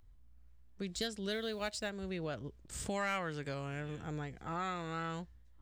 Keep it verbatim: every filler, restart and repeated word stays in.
We just literally watched that movie, what, four hours ago, and I'm like, I don't know.